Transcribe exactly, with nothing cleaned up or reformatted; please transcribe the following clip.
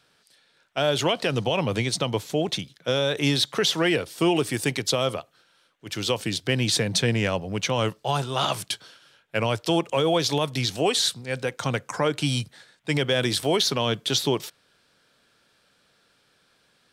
Uh, it's right down the bottom. I think it's number forty. Uh, is Chris Rea, Fool If You Think It's Over, which was off his Benny Santini album, which I I loved. And I thought, I always loved his voice. He had that kind of croaky thing about his voice, and I just thought